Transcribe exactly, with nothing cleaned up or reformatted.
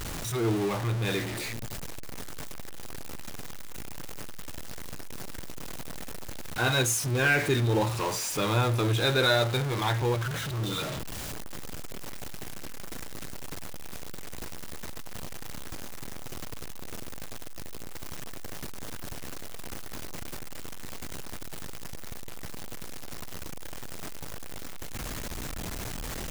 واحمد مالك. انا سمعت الملخص تمام، فمش قادر اتفق معاك هو اكشن ولا لا.